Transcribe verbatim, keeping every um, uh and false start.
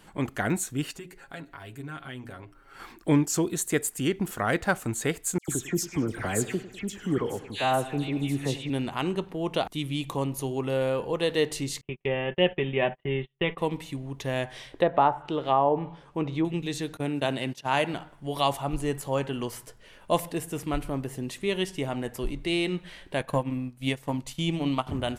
Und ganz wichtig, ein eigener Eingang. Und so ist jetzt jeden Freitag von sechzehn bis siebzehn Uhr dreißig die Türe offen. Da sind eben die verschiedenen Angebote, die Wii-Konsole oder der Tischkicker, der Billardtisch, der Computer, der Bastelraum, und die Jugendlichen können dann entscheiden, worauf haben sie jetzt heute Lust. Oft ist es manchmal ein bisschen schwierig, die haben nicht so Ideen, da kommen wir vom Team und machen dann